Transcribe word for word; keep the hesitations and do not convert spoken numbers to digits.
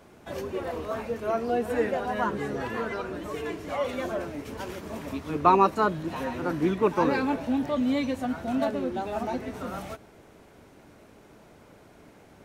বামাচা এটা ডিল করতে হবে। আমার ফোন তো নিয়ে গেছে, আমি ফোনটা তো